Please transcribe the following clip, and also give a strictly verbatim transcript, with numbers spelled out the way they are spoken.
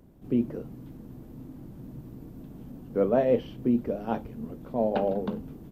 speaker. The last speaker I can recall